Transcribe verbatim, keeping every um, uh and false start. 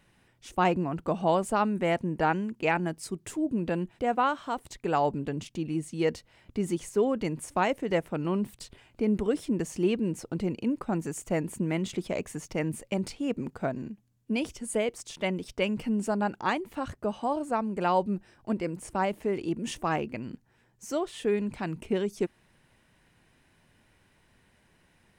Schweigen und Gehorsam werden dann gerne zu Tugenden der wahrhaft Glaubenden stilisiert, die sich so den Zweifel der Vernunft, den Brüchen des Lebens und den Inkonsistenzen menschlicher Existenz entheben können. Nicht selbstständig denken, sondern einfach Gehorsam glauben und im Zweifel eben schweigen. So schön kann Kirche